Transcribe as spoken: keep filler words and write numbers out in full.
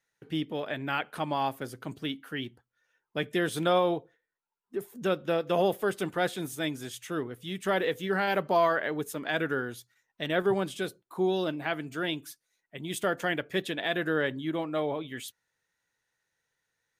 people and not come off as a complete creep. Like there's no, the, the, the whole first impressions things is true. If you try to, if you're at a bar with some editors and everyone's just cool and having drinks and you start trying to pitch an editor and you don't know your,